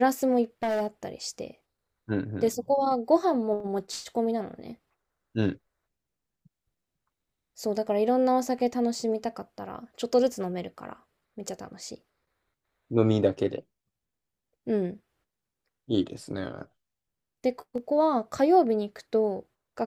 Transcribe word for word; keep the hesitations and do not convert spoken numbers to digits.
ラスもいっぱいあったりして、うんうで、んそこはご飯も持ち込みなのね。うん。そう、だからいろんなお酒楽しみたかったら、ちょっとずつ飲めるから、めっちゃ楽しい。飲みだけで。うん。いいですね。で、ここは火曜日に行くと、学